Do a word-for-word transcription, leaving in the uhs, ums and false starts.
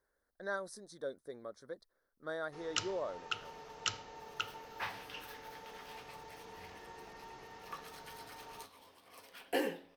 And now, since you don't think much of it, may I hear your own account?